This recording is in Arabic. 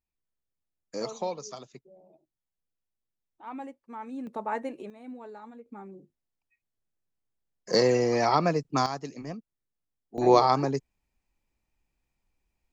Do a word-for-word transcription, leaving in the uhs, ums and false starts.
آه، خالص طيب على فكرة. عملت مع مين؟ طب عادل إمام ولا عملت مع مين؟ آه، عملت مع عادل إمام، أيوة. وعملت